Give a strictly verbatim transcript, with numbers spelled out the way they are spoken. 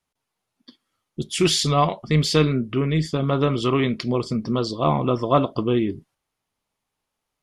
D tussna, timsal n ddunit ama d amezruy n tmurt n Tmazɣa ladɣa Leqbayel.